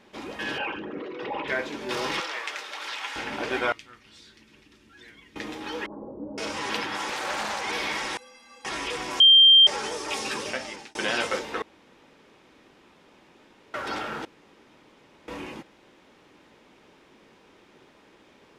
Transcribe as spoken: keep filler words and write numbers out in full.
Catch it, your own command. I did that on purpose. Yeah. I eat banana by throw.